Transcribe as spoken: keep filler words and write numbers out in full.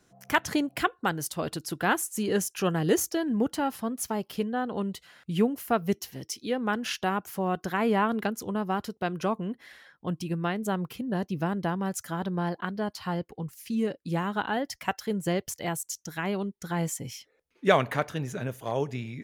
Katrin Kampmann ist heute zu Gast. Sie ist Journalistin, Mutter von zwei Kindern und jung verwitwet. Ihr Mann starb vor drei Jahren ganz unerwartet beim Joggen. Und die gemeinsamen Kinder, die waren damals gerade mal anderthalb und vier Jahre alt. Katrin selbst erst dreiunddreißig. Ja, und Katrin ist eine Frau, die